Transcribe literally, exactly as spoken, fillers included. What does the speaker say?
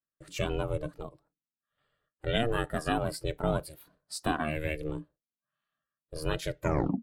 Пчённо выдохнул. Лена оказалась не против, старая ведьма. Значит,